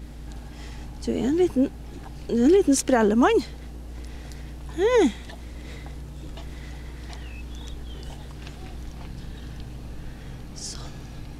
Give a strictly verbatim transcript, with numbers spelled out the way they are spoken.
Du er en liten, du er en liten sprellemann. Hmm. Sånn.